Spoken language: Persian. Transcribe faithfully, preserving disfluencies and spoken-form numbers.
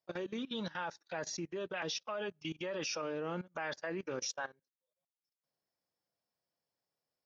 ولی این هفت قصیده به اشعار دیگر شاعران برتری داشتند.